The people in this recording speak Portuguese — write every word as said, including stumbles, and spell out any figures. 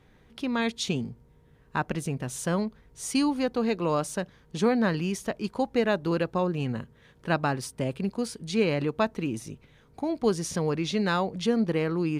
Martim. Apresentação: Silvia Torreglossa, jornalista e cooperadora paulina. Trabalhos técnicos de Hélio Patrizzi. Composição original de André Luiz